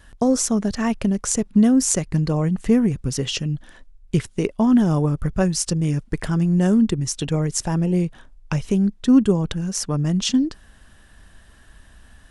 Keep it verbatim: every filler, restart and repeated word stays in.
Also that I can accept no second or inferior position. If the honour were proposed to me of becoming known to Mister Dorrit's family, I think two daughters were mentioned.